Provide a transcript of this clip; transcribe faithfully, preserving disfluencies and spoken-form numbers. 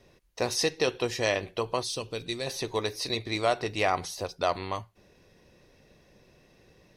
Tra Sette e Ottocento passò per diverse collezioni private di Amsterdam.